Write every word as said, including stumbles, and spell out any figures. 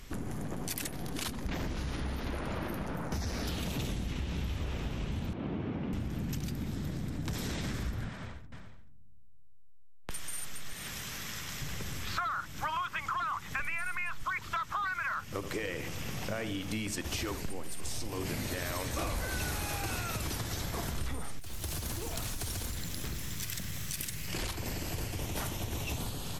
Okay, I E Ds at choke points will slow them down.